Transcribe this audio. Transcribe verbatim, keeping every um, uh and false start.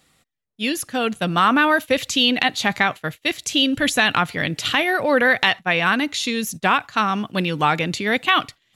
Use code the mom hour fifteen at checkout for fifteen percent off your entire order at vionic shoes dot com when you log into your account.